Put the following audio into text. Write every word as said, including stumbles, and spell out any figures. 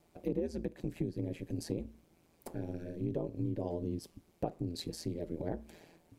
It is a bit confusing, as you can see. Uh, you don't need all these buttons you see everywhere.